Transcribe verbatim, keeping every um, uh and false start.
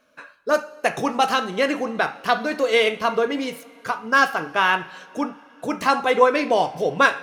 แล้วแต่คุณมาทำอย่างเงี้ยที่คุณแบบทำด้วยตัวเองทำโดยไม่มีอำนาจสั่งการคุณคุณทำไปโดยไม่บอกผมอะ